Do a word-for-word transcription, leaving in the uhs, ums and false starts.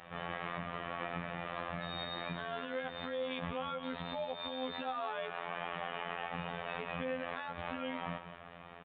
And the referee blows for full time. It's been an absolute